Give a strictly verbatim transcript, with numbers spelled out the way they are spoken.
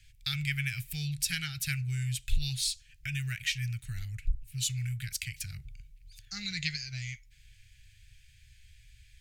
I'm giving it a full ten out of ten woos plus an erection in the crowd for someone who gets kicked out. I'm going to give it an eight.